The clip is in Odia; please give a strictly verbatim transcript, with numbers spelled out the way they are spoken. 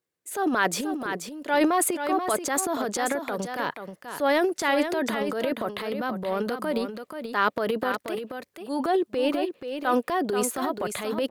ମାଝୀ ତ୍ରୈମାସିକ ପଚାଶ ହଜାର ଟଙ୍କା ସ୍ୱୟଂଚାଳିତ ଢଙ୍ଗରେ ପଠାଇବା ବନ୍ଦ କରି ତା ପରିବର୍ତ୍ତେ ଗୁଗଲ୍ ପେ ରେ ଟଙ୍କା ଦୁଇଶହ ପଠାଇବେ